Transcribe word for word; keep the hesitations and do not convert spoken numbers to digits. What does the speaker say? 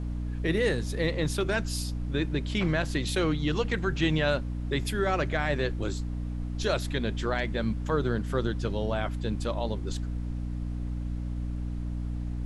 It is. And, and so that's the, the key message. So you look at Virginia, they threw out a guy that was just going to drag them further and further to the left into all of this